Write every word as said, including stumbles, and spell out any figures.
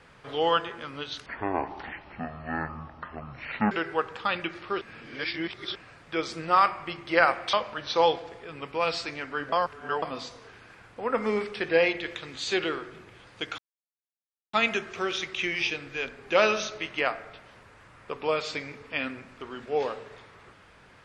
Lord, in this text, then considered what kind of person does not beget, not result in the blessing and reward promised. I want to move today to consider the kind of persecution that does beget the blessing and the reward.